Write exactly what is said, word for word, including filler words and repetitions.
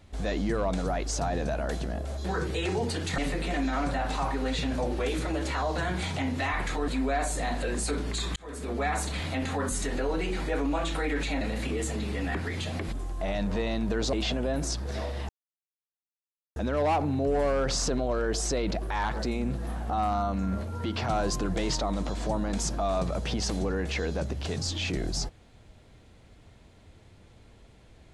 that you're on the right side of that argument. We're able to turn a significant amount of that population away from the Taliban and back towards U S and uh, so towards the West and towards stability. We have a much greater chance if he is indeed in that region. And then there's nation events. And they're a lot more similar, say, to acting um, because they're based on the performance of a piece of literature that the kids choose.